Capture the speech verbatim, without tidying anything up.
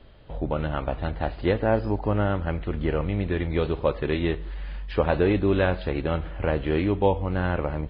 خوبان هموطن تسلیت عرض بکنم. همینطور گرامی می‌داریم یاد و خاطره شهدای دولت، شهیدان رجایی و باهنر و همینطور